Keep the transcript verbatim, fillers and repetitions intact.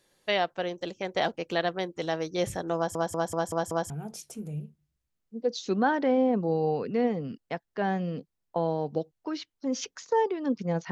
fea pero inteligente, aunque claramente la belleza no va, va, va, va, va, va. 아, 치트인데. 그러니까 주말에 뭐는 약간 어 먹고 싶은 식사류는 그냥